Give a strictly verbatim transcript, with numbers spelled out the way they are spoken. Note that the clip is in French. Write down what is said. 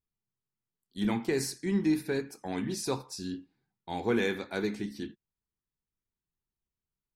Il encaisse une défaite en huit sorties en relève avec l'équipe.